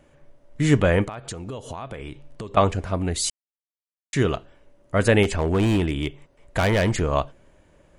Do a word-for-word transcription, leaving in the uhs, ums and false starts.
日本人把整个华北都当成他们的市了，而在那场瘟疫里，感染者